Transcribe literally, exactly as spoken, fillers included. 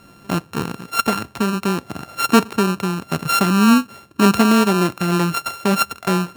at startpunktet, slutpunktet er det samme, men planeterne er låst fast af